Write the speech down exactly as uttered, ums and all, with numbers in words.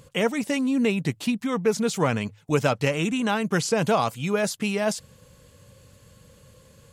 Everything you need to keep your business running with up to eighty-nine percent off U S P S